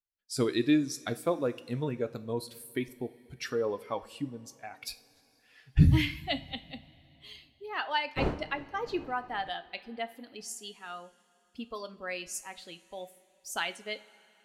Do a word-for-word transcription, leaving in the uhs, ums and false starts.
So it is, I felt like Emily got the most faithful portrayal of how humans act. Yeah, well, I, I, I'm glad you brought that up. I can definitely see how people embrace actually both sides of it.